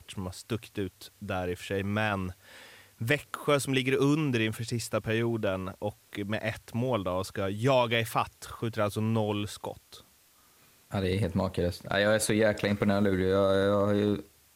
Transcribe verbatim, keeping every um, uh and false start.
som har stuckit ut där i och för sig, men Växjö som ligger under inför sista perioden och med ett mål då ska jaga i fatt, skjuter alltså noll skott. Ja, det är helt makalöst. Ja, jag är så jäkla imponerad. Jag, jag har ju